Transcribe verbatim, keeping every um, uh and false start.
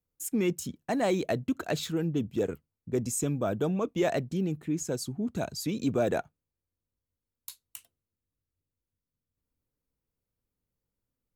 Kirsimeti ana yi a duk ashirin da biyar ga Disamba don mabiya addinin Kirista su huta su yi ibada.